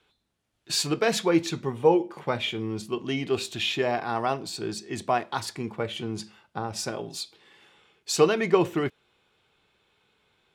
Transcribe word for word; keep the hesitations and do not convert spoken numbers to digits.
So the best way to provoke questions that lead us to share our answers is by asking questions ourselves. So let me go through